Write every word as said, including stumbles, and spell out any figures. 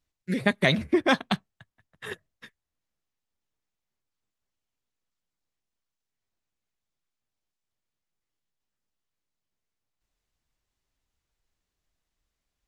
Người khác cánh.